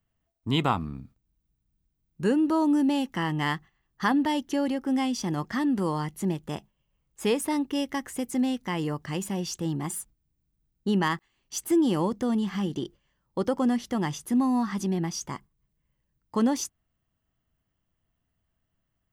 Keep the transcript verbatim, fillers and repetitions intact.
にばん、文房具メーカーが販売協力会社の幹部を集めて生産計画説明会を開催しています。今、質疑応答に入り、男の人が質問を始めました。この質